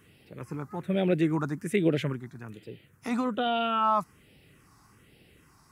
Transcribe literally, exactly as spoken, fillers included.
রাসেল ভাই প্রথমে আমরা যে গরুটা দেখতেছি এই গরুটা সম্পর্কে একটু জানতে চাই। এই গরুটা